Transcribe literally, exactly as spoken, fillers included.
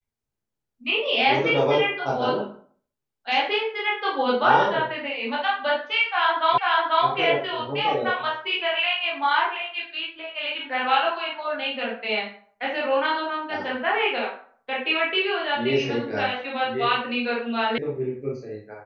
नहीं नहीं, ये तो ऐसे डबल इंसिडेंट तो आता बहुत, ना। ऐसे इंसिडेंट तो बहुत बार हो हाँ, जाते थे। मतलब बच्चे गाँव गाँव के होते ऐसे रहते हैं होते हैं, होते अपना रहते हैं। मस्ती कर लेंगे, मार लेंगे, पीट लेंगे, लेकिन घर वालों को इन्वॉल्व नहीं करते हैं। ऐसे रोना धोना उनका हाँ, चलता रहेगा। कट्टी वट्टी भी हो जाते ये कि मैं सही तुमसे कहा। आज के बाद ये बात नहीं करूंगा। ये तो बिल्कुल सही कहा।